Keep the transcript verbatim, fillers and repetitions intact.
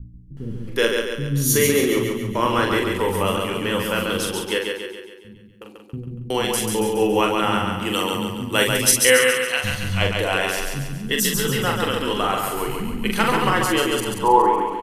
that seeing in your online dating profile your male feminists will get points or, or whatnot, you know, like these Eric type guys, it's really not going to do a lot for you. It kind of reminds me of this story